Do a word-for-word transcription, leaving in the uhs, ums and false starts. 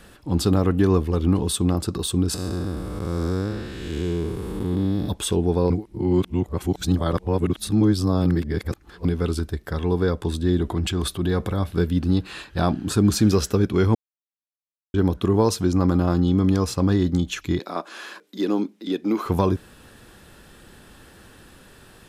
On se narodil v lednu osmnáct set osmdesát. Absolvoval můj známý Univerzity Karlovy a později dokončil studia práv ve Vídni. Já se musím zastavit u jeho, že maturoval s vyznamenáním, měl samé jedničky a jenom jednu kvalitu.